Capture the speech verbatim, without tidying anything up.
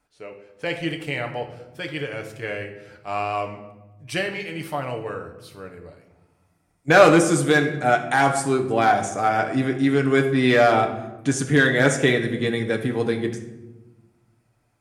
So thank you to Campbell. Thank you to S K. Um, Jamie, any final words for anybody? No, this has been an absolute blast. Uh, even even with the uh, disappearing S K in the beginning that people didn't get to